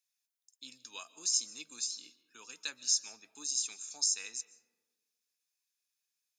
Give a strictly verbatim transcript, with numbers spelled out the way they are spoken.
Il doit aussi négocier le rétablissement des positions françaises